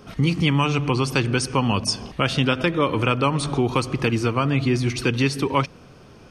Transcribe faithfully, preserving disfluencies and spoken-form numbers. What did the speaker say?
Nikt nie może pozostać bez pomocy. Właśnie dlatego w Radomsku hospitalizowanych jest już czterdzieści osiem